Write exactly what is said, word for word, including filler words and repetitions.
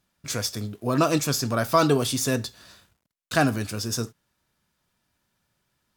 interesting. Well, not interesting, but I found it when she said, kind of interesting. It says,